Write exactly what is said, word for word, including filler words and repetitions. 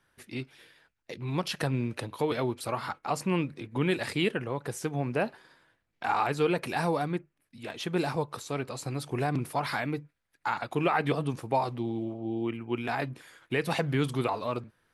ايه. الماتش كان كان قوي قوي بصراحه، اصلا الجون الاخير اللي هو كسبهم ده، عايز اقول لك القهوه قامت، يعني شبه القهوه اتكسرت اصلا، الناس كلها من فرحه قامت، ع- كله قاعد يحضن في بعض، وال- واللي قاعد، لقيت واحد بيسجد على الارض.